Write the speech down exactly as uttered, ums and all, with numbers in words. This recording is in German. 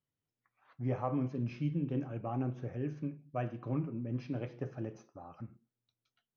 Wir haben uns entschieden, den Albanern zu helfen, weil die Grund- und Menschenrechte verletzt waren.